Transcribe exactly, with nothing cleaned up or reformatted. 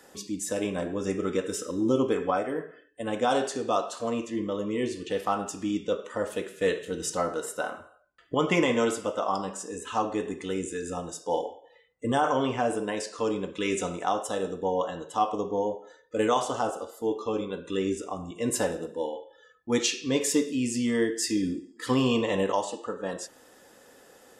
speed setting, I was able to get this a little bit wider, and I got it to about twenty-three millimeters, which I found it to be the perfect fit for the Starbucks stem. One thing I noticed about the Onyx is how good the glaze is on this bowl. It not only has a nice coating of glaze on the outside of the bowl and the top of the bowl, but it also has a full coating of glaze on the inside of the bowl, which makes it easier to clean, and it also prevents